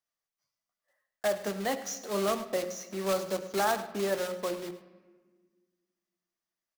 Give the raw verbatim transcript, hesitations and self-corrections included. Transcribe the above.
At the next Olympics he was the flag bearer for Ukraine.